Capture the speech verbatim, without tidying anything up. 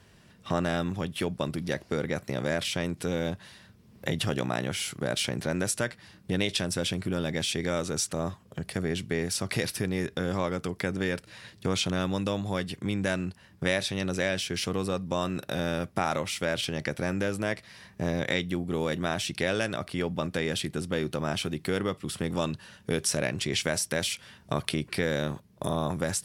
hanem hogy jobban tudják pörgetni a versenyt, egy hagyományos versenyt rendeztek. Ugye a négyszázas verseny különlegessége az, ezt a kevésbé szakértő hallgató kedvéért gyorsan elmondom, hogy minden versenyen az első sorozatban páros versenyeket rendeznek, egy ugró egy másik ellen, aki jobban teljesít, az bejut a második körbe, plusz még van öt szerencsés vesztes, akik a